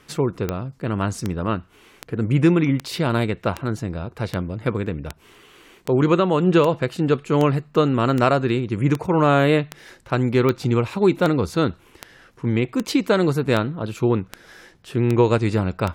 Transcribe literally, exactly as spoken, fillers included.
스러울 때가 꽤나 많습니다만 그래도 믿음을 잃지 않아야겠다 하는 생각 다시 한번 해보게 됩니다. 우리보다 먼저 백신 접종을 했던 많은 나라들이 이제 위드 코로나의 단계로 진입을 하고 있다는 것은 분명히 끝이 있다는 것에 대한 아주 좋은 증거가 되지 않을까